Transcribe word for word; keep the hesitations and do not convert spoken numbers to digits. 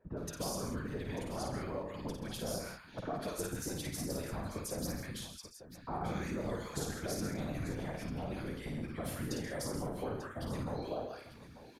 to follow your individual's road, which is a concept that's adjacent to the other concepts I mentioned. Uh, your host, Chris, navigating the new frontiers of our work in real life.